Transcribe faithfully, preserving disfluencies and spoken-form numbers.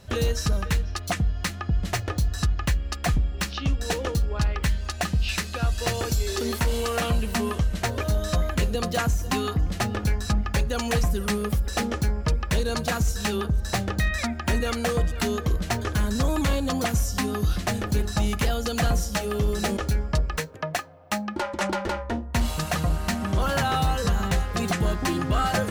play some. She worldwide, sugar boy, yeah. When you fool around the boat, make them just go. Make them raise the roof. Make them just low. Make them know the coco. I know mind them last you. Get the girls them dance you. No. Hola, hola, we popping bottle.